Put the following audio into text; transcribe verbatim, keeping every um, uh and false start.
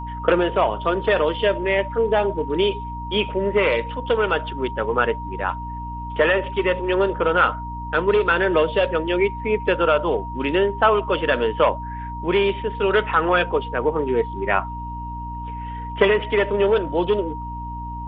그러면서 전체 러시아군의 상당 부분이 이 공세에 초점을 맞추고 있다고 말했습니다. 젤렌스키 대통령은 그러나 아무리 많은 러시아 병력이 투입되더라도 우리는 싸울 것이라면서 우리 스스로를 방어할 것이라고 강조했습니다. 젤렌스키 대통령은 모든